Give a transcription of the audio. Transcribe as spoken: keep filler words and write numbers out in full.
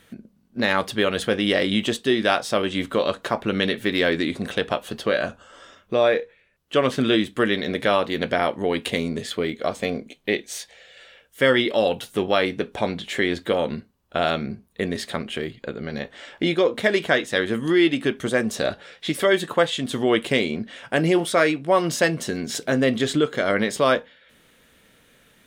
now, to be honest, whether, yeah, you just do that so as you've got a couple of minute video that you can clip up for Twitter. Like, Jonathan Liu's brilliant in The Guardian about Roy Keane this week. I think it's very odd the way the punditry has gone um, in this country at the minute. You got Kelly Cates there, who's a really good presenter. She throws a question to Roy Keane and he'll say one sentence and then just look at her and it's like,